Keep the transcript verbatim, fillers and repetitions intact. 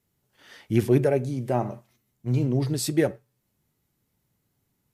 И вы, дорогие дамы, не нужно себе